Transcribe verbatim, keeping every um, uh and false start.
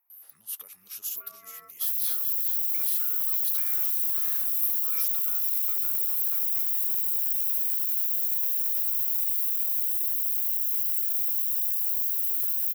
ну, скажем, на шестьсот рублей в месяц в России есть такие, э, чтобы...